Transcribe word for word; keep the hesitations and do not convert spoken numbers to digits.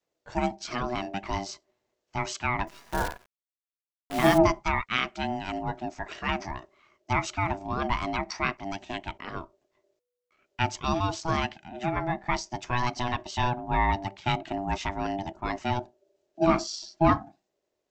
couldn't tell him because they're scared of her. Not that they're acting and working for Hydra. They're scared of Wanda and they're trapped and they can't get out. It's almost like, do you remember, Chris, the Twilight Zone episode where the kid can wish everyone into the cornfield? Yes, yep.